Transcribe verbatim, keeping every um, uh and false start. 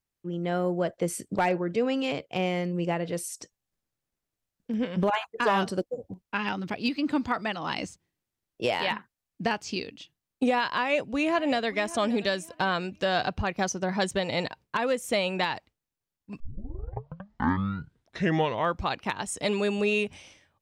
We know what this, why we're doing it, and we got to just mm-hmm. blind it on to the goal. Eye on the front. You can compartmentalize. Yeah. Yeah. That's huge. Yeah. I, we had another guest on who does um the a podcast with her husband, and I was saying that came on our podcast. And when we,